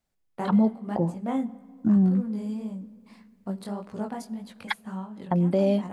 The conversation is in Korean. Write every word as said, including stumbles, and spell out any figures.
다 나는 먹고. 고맙지만 음, 앞으로는 먼저 물어봐주면 좋겠어. 이렇게 안 한 번에 돼. 말